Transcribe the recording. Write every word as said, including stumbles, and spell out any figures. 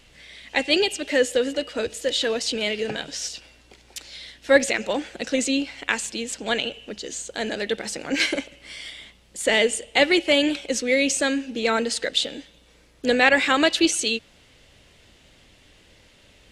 I think it's because those are the quotes that show us humanity the most. For example, Ecclesiastes one eight, which is another depressing one, says, "Everything is wearisome beyond description. No matter how much we see,